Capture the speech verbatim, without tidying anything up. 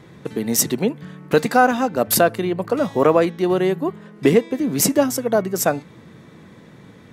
පෙනී සිටමින් ප්‍රතිකාර හා ගබ්සා කිරීම කළ හොර වෛද්‍යවරයෙකු බෙහෙත් පෙති විසි දහසකට අධික සංඛ්‍යාවක්